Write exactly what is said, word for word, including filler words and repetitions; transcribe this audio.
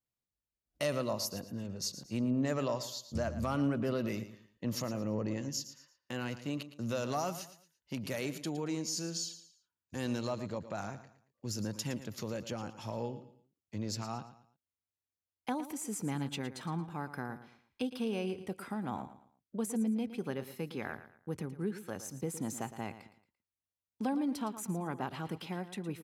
ever lost that nervousness. He never lost that vulnerability in front of an audience. And I think the love he gave to audiences and the love he got back was an attempt to fill that giant hole in his heart. Elvis's manager, Tom Parker, a k a the Colonel, was a manipulative figure with a ruthless business ethic. Luhrmann talks more about how the character